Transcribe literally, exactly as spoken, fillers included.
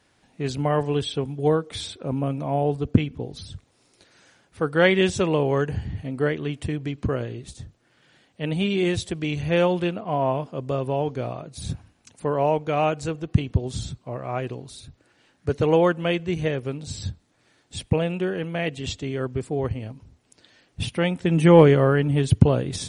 his marvelous works among all the peoples. For great is the Lord, and greatly to be praised. And he is to be held in awe above all gods. For all gods of the peoples are idols. But the Lord made the heavens. Splendor and majesty are before him. Strength and joy are in his place.